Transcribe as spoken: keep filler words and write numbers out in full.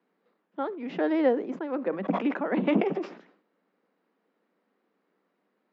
Huh? Usually the it's not even grammatically correct